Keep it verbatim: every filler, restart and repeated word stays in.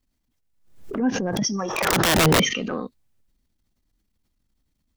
ロス私も行ったことあるんですけど、